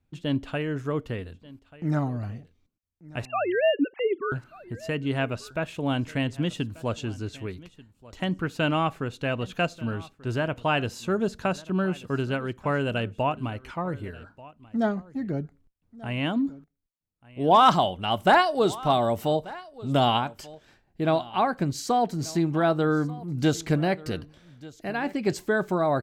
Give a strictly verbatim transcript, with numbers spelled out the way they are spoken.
and tires rotated. No, right. No. I saw you in the paper. It said you have a special on transmission flushes this week. ten percent off for established customers. Does that apply to service customers, or does that require that I bought my car here? No, you're good. I am? Wow, now that was powerful. Not. You know, our consultants seemed rather disconnected. And I think it's fair for our